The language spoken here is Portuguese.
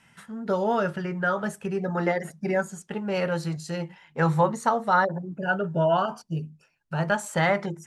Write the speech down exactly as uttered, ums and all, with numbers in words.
Fundou, eu falei: "Não, mas querida, mulheres e crianças primeiro, a gente eu vou me salvar, eu vou entrar no bote, vai dar certo".